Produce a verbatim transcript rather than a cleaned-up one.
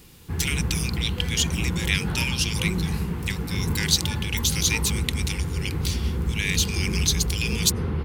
Tilannetta on kuvattu myös Liberian talousahdinko, joka kärsi tuhatyhdeksänsataaseitsemänkymmentäluvulla yleismaailmallisesta lamasta.